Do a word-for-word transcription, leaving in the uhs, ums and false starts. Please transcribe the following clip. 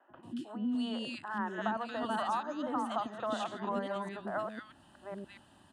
We, um, the Bible says that all his come short of the glory of the earth.